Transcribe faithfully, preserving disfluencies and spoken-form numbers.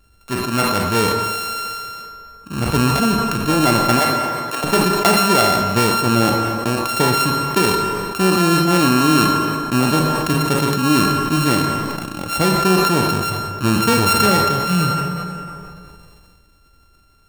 ていく中で、また日本ってどうなのかな、私アジアでその大きさを知って、ちょうど日本に戻ってきたときに、以前、斉藤京子さんの調査があった。